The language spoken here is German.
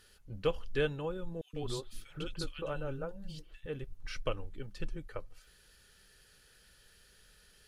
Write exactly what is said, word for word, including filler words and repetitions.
Doch der neue Modus führte zu einer lange nicht erlebten Spannung im Titelkampf.